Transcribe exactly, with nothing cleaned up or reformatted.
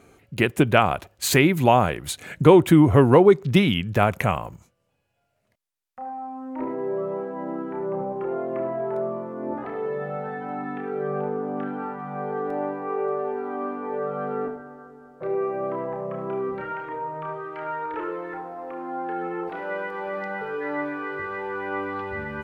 Get the dot. Save lives. Go to heroic deed dot com.